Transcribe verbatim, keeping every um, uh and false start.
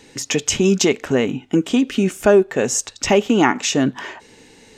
strategically and keep you focused, taking action,